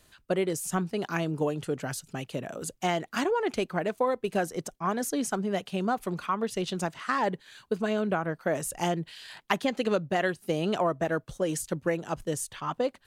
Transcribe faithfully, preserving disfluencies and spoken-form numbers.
but it is something I am going to address with my kiddos. And I don't want to take credit for it because it's honestly something that came up from conversations I've had with my own daughter, Chris. And I can't think of a better thing or a better place to bring up this topic